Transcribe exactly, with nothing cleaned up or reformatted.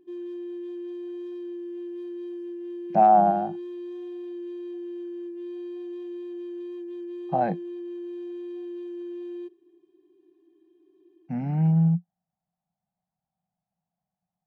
ああ、はい。うーん。